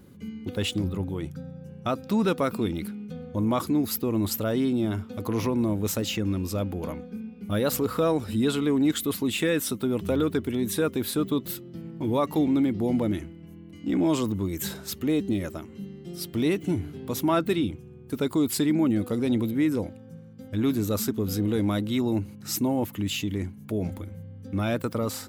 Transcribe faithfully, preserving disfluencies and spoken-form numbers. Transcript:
— уточнил другой. «Оттуда, покойник». Он махнул в сторону строения, окруженного высоченным забором. «А я слыхал, ежели у них что случается, то вертолеты прилетят, и все тут вакуумными бомбами». «Не может быть. Сплетни это». «Сплетни? Посмотри. Ты такую церемонию когда-нибудь видел?» Люди, засыпав землей могилу, снова включили помпы. На этот раз